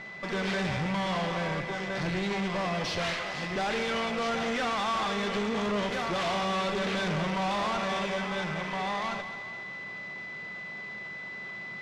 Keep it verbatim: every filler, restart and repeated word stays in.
مهمان علی باشد در این دنیای دور افتاد مهمان مهمان